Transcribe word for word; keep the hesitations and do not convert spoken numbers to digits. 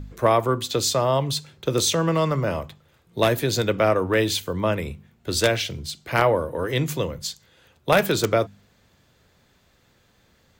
Proverbs to Psalms to the Sermon on the Mount, life isn't about a race for money, possessions, power, or influence. Life is about